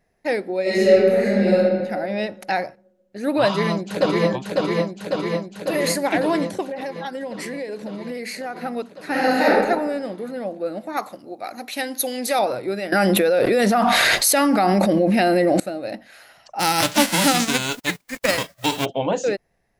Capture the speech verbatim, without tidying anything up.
泰国一些可能的片儿，因为哎，如果就是啊，你特别特别特别对是吧？如果你特别害怕那种直给的恐怖，可以试下看过看一下泰国泰国那种都是那种文化恐怖吧，它偏宗教的，有点让你觉得有点像香港恐怖片的那种氛围啊。它它不是直给，我我我们喜对